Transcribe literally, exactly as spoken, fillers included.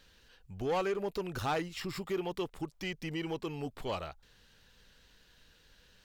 বোয়ালের মতন ঘাই, শুশুকের মতো ফুর্তি, তিমির মতন মুখ ফোয়ারা।